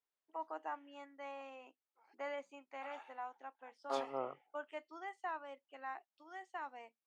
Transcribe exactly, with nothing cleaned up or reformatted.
Un poco también de de desinterés de la otra persona, Ajá. porque tú de saber que la tú de saber